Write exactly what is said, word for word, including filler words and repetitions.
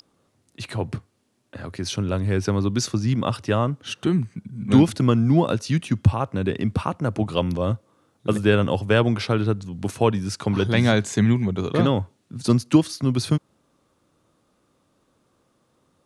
ich glaube, ja, okay, ist schon lange her, ist ja mal so bis vor sieben, acht Jahren. Stimmt. Durfte man nur als YouTube-Partner, der im Partnerprogramm war, also der dann auch Werbung geschaltet hat, bevor dieses komplett... Ach, länger als zehn Minuten war das, oder? Genau. Sonst durftest du nur bis fünf...